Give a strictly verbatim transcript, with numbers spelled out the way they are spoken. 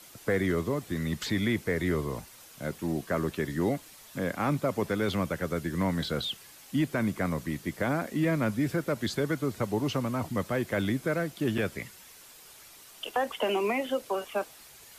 περίοδο, την υψηλή περίοδο ε, του καλοκαιριού, ε, αν τα αποτελέσματα κατά τη γνώμη σας ήταν ικανοποιητικά ή αν αντίθετα πιστεύετε ότι θα μπορούσαμε να έχουμε πάει καλύτερα και γιατί? Κοιτάξτε, νομίζω πως